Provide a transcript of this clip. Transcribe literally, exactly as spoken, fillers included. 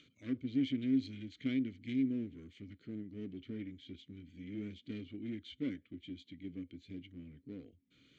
our position is that it's kind of game over for the current global trading system if the U S does what we expect, which is to give up its hegemonic role.